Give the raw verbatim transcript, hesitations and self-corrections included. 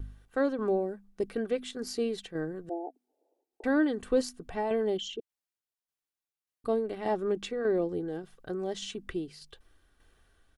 Furthermore, the conviction seized her that turn and twist the pattern as she was going to have material enough unless she pieced.